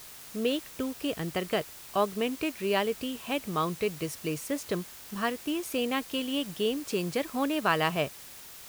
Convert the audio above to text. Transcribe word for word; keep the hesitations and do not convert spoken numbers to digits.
Make to के अंतर्गत augmented reality head mounted display system भारतीय सेना के लिए गेम चेंजर होने वाला है।